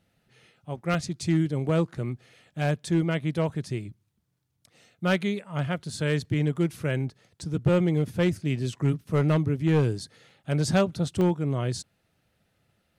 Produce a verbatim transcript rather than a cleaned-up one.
of gratitude and welcome uh, to Maggie Doherty. Maggie, I have to say, has been a good friend to the Birmingham Faith Leaders Group for a number of years and has helped us to organise